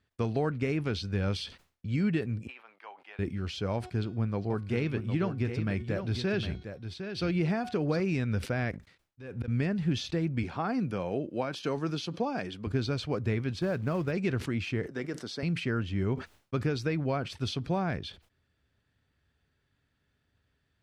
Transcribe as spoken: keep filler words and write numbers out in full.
The Lord gave us this. You didn't even go get it yourself, because when the Lord gave it, you don't get to make that decision. So you have to weigh in the fact that the men who stayed behind, though, watched over the supplies, because that's what David said. No, they get a free share. They get the same share as you because they watched the supplies.